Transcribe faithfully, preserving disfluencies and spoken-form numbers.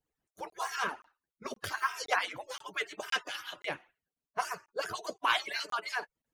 คุณว่าลูกค้าใหญ่ของเราเป็นที่บ้ากามเนี่ยฮะแล้วเขาก็ไปแล้วตอนเนี้ย